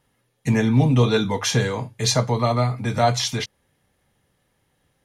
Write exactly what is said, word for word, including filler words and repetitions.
En el mundo del boxeo es apodada "The Dutch Destroyer".